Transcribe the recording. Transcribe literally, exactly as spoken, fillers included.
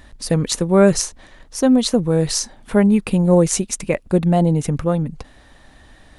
So much the worse, so much the worse, for a new king always seeks to get good men in his employment.